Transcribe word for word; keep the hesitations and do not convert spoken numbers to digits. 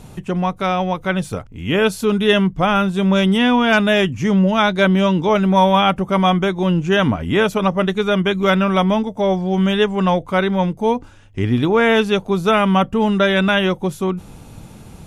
cha mwaka wa kanisa. Yesu ndiye mpanzi mwenyewe anayejimwaga miongoni mwa watu kama mbegu njema. Yesu anapandikiza mbegu ya neno la Mungu kwa uvumilivu na ukarimu mkuu ili liweze kuzaa matunda yanayokusudiwa.